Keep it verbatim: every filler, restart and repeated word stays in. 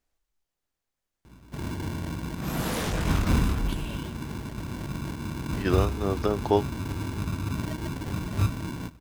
Yılanlardan kork.